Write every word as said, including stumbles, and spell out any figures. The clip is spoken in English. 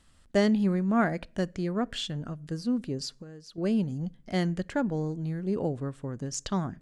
Then he remarked that the eruption of Vesuvius was waning and the trouble nearly over for this time.